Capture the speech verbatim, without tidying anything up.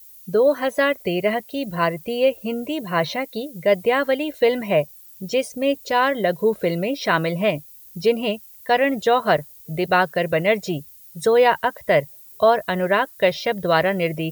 दो हज़ार तेरह की भारतीय हिंदी भाषा की गद्यावली फिल्म है, जिसमें चार लघु फिल्में शामिल हैं, जिन्हें करण जौहर, दिबाकर बनर्जी, ज़ोया अख्तर और अनुराग कश्यप द्वारा निर्देशित